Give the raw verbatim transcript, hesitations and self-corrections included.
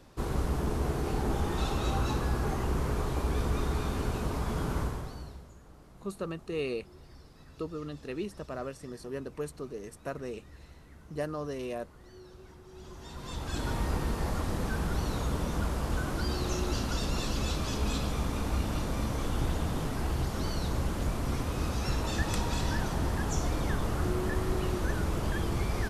Justamente tuve una entrevista para ver si me subían de puesto, de estar de... ya no de... A,